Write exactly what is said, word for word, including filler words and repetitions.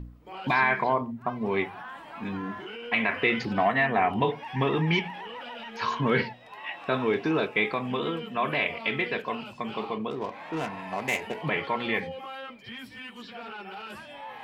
ba con, xong rồi ừ, anh đặt tên chúng nó nhá là mốc mỡ mít, xong rồi xong rồi tức là cái con mỡ nó đẻ, em biết là con con con con mỡ rồi, tức là nó đẻ tận bảy con liền.